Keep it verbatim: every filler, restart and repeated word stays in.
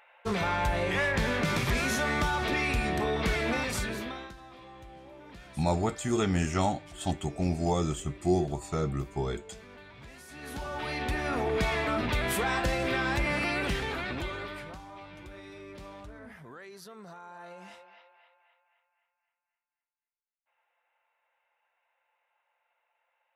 Ma voiture et mes gens sont au convoi de ce pauvre faible poète.